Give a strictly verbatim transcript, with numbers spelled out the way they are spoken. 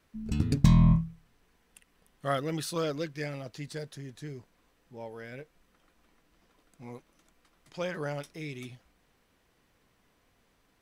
All right, let me slow that lick down, and I'll teach that to you too while we're at it. We'll play it around eighty.